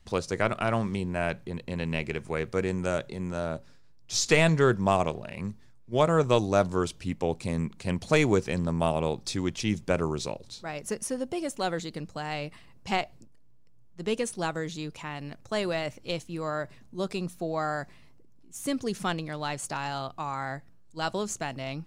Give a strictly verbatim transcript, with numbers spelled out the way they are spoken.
simplistic. I don't I don't mean that in, in a negative way, but in the in the standard modeling, what are the levers people can can play with in the model to achieve better results? Right. So so the biggest levers you can play pay, the biggest levers you can play with if you're looking for simply funding your lifestyle are level of spending,